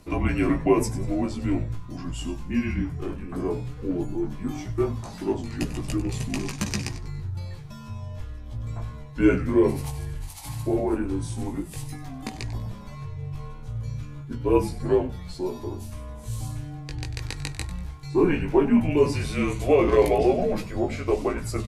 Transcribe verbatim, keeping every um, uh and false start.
Давление рыбацкое мы возьмем, уже все мерили, один грамм холодного перчика, сразу четко демонструем. пять грамм поваренной соли, пятнадцать грамм сахара. Смотрите, пойдет у нас здесь два грамма лаврушки, вообще там по рецепту